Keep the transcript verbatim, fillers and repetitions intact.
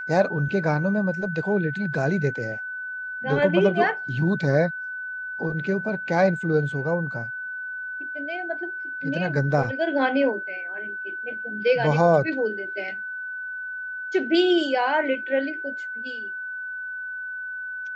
यार उनके गानों में मतलब देखो लिटिल गाली देते हैं. देखो गांधी मतलब जो यार, यूथ है उनके ऊपर क्या इन्फ्लुएंस होगा उनका. कितने मतलब कितने कितना गंदा. वल्गर गाने होते हैं यार इनके, इतने गंदे गाने, कुछ भी बहुत. बोल देते हैं, कुछ भी यार, लिटरली कुछ भी.